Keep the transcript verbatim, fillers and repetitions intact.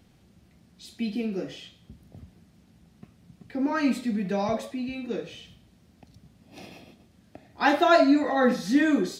Speak English. Come on, you stupid dog. Speak English. I thought you are Zeus.